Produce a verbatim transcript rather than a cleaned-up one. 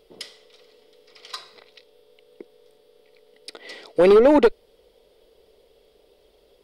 When you load a